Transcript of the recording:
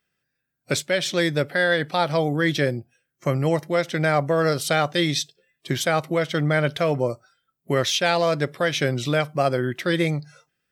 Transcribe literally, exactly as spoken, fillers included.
especially the Prairie Pothole region from northwestern Alberta southeast to southwestern Manitoba, were shallow depressions left by the retreating